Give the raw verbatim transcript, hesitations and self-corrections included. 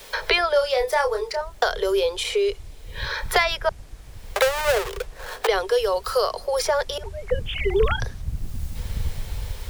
并留言在文章的留言区。在一个两个游客互相依偎着取暖。